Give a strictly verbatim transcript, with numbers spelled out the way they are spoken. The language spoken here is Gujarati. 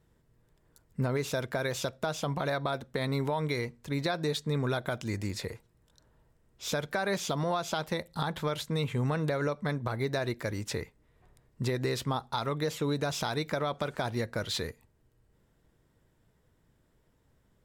નવી સરકારે સત્તા સંભાળ્યા બાદ પેની વોંગે ત્રીજા દેશની મુલાકાત લીધી છે. સરકારે સમોઆ સાથે આઠ વર્ષની હ્યુમન ડેવલપમેન્ટ ભાગીદારી કરી છે, જે દેશમાં આરોગ્ય સુવિધા સારી કરવા પર કાર્ય કરશે.